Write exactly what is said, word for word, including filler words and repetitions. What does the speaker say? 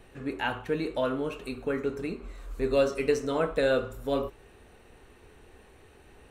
will be actually almost equal to three, because it is not uh, for